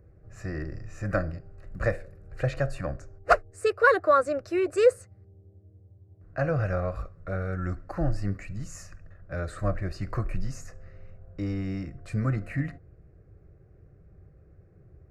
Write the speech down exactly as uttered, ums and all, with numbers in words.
C'est dingue. Bref, flashcard suivante. C'est quoi le coenzyme Q dix? Alors alors, euh, le coenzyme Q dix, euh, souvent appelé aussi co Q dix, est une molécule